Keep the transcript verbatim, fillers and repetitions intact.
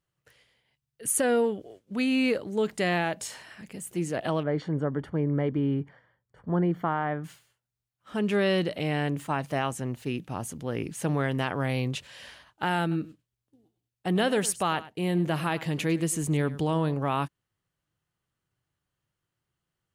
So we looked at, I guess these elevations are between maybe twenty-five hundred and five thousand feet, possibly somewhere in that range. Um, another, another spot, spot in the high country, this is near Blowing Rock.